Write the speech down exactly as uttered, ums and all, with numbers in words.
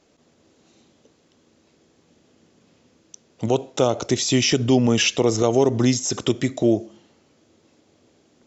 Вот так ты все еще думаешь, что разговор близится к тупику.